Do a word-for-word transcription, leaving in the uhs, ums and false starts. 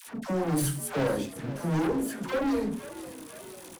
Pula, foge, pula, ficou ali.